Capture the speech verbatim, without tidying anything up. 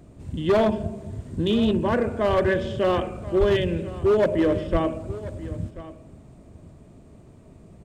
jo niin Varkaudessa kuin Kuopiossa